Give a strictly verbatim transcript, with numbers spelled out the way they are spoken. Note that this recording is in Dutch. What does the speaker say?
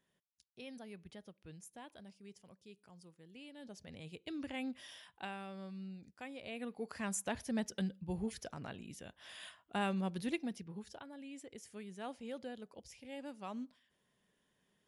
Eén, dat je budget op punt staat en dat je weet van oké, okay, ik kan zoveel lenen, dat is mijn eigen inbreng. Um, kan je eigenlijk ook gaan starten met een behoefteanalyse. Um, wat bedoel ik met die behoefteanalyse? Is voor jezelf heel duidelijk opschrijven van